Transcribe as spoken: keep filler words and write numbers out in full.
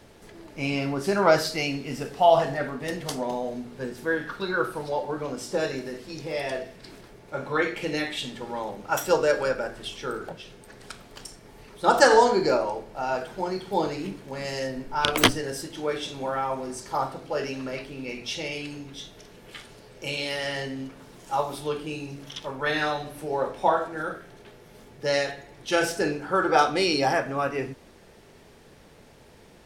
And what's interesting is that Paul had never been to Rome, but it's very clear from what we're going to study that he had a great connection to Rome. I feel that way about this church. It's not that long ago, uh, twenty twenty, when I was in a situation where I was contemplating making a change, and I was looking around for a partner that Justin heard about me. I have no idea who